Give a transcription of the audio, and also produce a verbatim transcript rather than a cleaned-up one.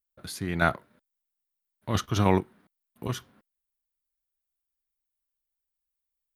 siinä, olisiko se ollut, olis,